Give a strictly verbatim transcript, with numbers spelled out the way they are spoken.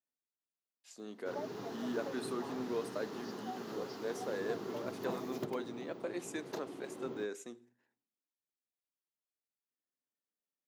Sim, cara. E a pessoa que não gostar de milho nessa época, eu acho que ela não pode nem aparecer numa festa dessa, hein?